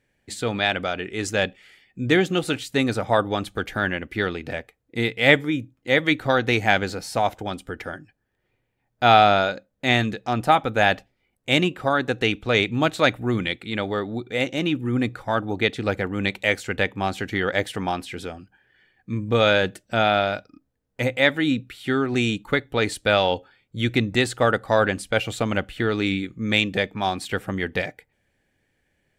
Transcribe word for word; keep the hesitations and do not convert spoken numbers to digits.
so mad about it is that there's no such thing as a hard once per turn in a Purely deck. It, every every card they have is a soft once per turn. Uh, and on top of that, any card that they play, much like Runic, you know, where w- any Runic card will get you like a Runic extra deck monster to your extra monster zone. But uh, every Purely quick play spell, you can discard a card and special summon a Purely main deck monster from your deck.